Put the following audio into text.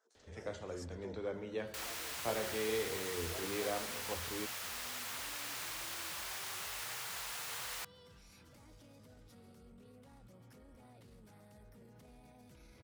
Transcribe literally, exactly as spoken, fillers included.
en este caso al Ayuntamiento de Armilla, para que eh, pudieran construir.